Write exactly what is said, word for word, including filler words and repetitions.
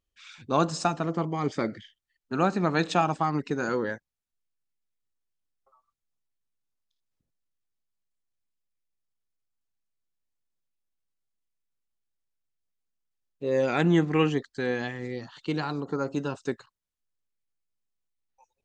لغايه الساعه تلاتة اربعة الفجر. دلوقتي ما بقتش اعرف اعمل كده قوي يعني. آه، انهي بروجكت؟ احكي لي عنه كده اكيد هفتكر.